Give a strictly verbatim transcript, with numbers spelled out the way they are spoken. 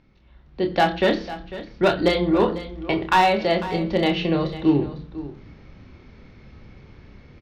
The Duchess, Rutland Road, and I S S International School.